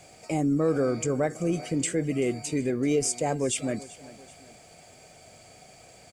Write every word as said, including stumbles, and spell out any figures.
and murder directly contributed to the re-establishment